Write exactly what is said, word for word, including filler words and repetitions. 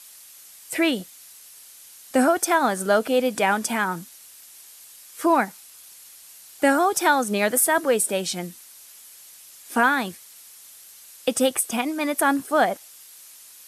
three. The hotel is located downtown. four. The hotel is near the subway station. five. It takes ten minutes on foot.